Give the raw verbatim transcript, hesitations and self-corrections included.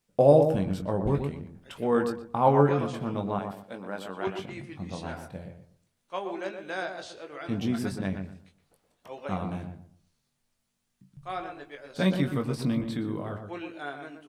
all things are working towards our eternal life and resurrection on the last day. In Jesus' name, Amen. Thank you for listening to our